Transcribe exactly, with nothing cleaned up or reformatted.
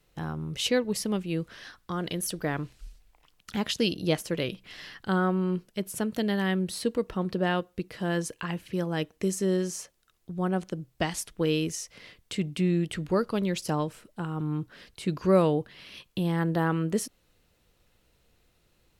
um, shared with some of you on Instagram. Actually, yesterday. Um, it's something that I'm super pumped about because I feel like this is one of the best ways to do, to work on yourself, um, to grow. And um, this